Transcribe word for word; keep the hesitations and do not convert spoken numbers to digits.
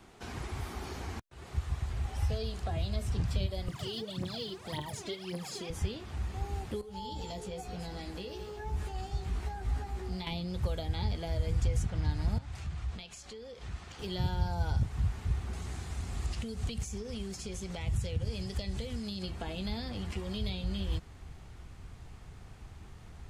So ఈ పైన stick చేయడానికి నేను ఈ ప్లాస్టర్ యూజ్ చేసి టూని ఇలా చేసుకున్నానండి. నైన్ కూడా ఇలా అరేంజ్ చేసుకున్నాను. నెక్స్ట్ ఇలా టూత్ పిక్స్ యూజ్ చేసి బ్యాక్ సైడ్, ఎందుకంటే నేను ఈ పైన ఈ టూని నైన్ని